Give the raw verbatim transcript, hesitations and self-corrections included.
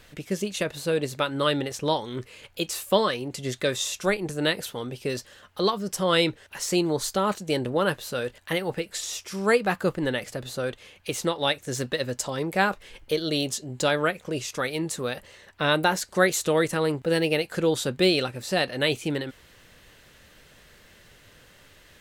Because each episode is about nine minutes long, it's fine to just go straight into the next one, because a lot of the time a scene will start at the end of one episode and it will pick straight back up in the next episode. It's not like there's a bit of a time gap. It leads directly straight into it, and that's great storytelling. But then again, it could also be, like I've said, an eighty minute